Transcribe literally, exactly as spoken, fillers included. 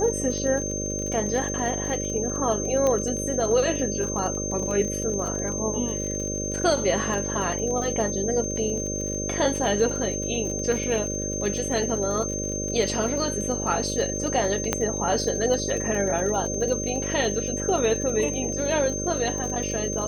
那其实感觉还还挺好的，因为我就记得我也是只滑滑过一次嘛，然后特别害怕，因为感觉那个冰看起来就很硬，就是我之前可能也尝试过几次滑雪，就感觉比起滑雪那个雪看着软软的，那个冰看着就是特别特别硬，就让人特别害怕摔跤。